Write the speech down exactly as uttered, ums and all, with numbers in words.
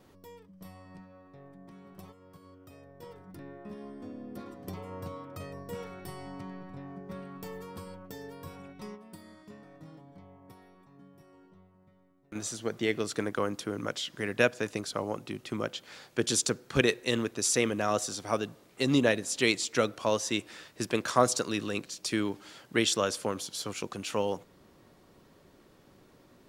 This is what Diego is going to go into in much greater depth, I think, so I won't do too much. But just to put it in with the same analysis of how the, in the United States, drug policy has been constantly linked to racialized forms of social control.